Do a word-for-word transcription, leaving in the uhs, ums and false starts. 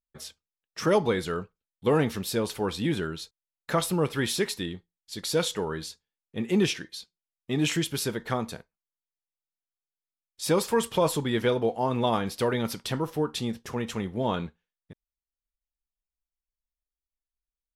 Trailblazer, learning from Salesforce users, Customer three sixty, success stories, and industries, industry-specific content. Salesforce Plus will be available online starting on September fourteenth, twenty twenty-one,